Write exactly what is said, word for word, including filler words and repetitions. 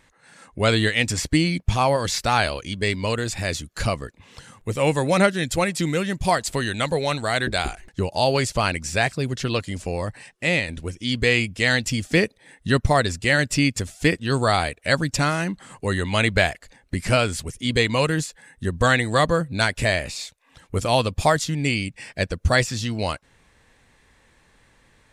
Whether you're into speed, power, or style, eBay Motors has you covered. With over one hundred twenty-two million parts for your number one ride or die, you'll always find exactly what you're looking for. And with eBay Guarantee Fit, your part is guaranteed to fit your ride every time or your money back. Because with eBay Motors, you're burning rubber, not cash. With all the parts you need at the prices you want.